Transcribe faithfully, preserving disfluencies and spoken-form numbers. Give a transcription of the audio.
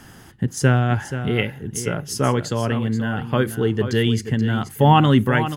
It's uh, yeah, it's uh, so exciting, and uh, hopefully the D's can uh, finally break